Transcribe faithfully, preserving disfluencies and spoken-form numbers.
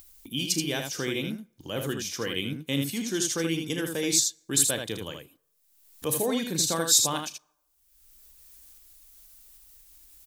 E T F trading, leverage trading, and futures trading interface, respectively. Before you can start spot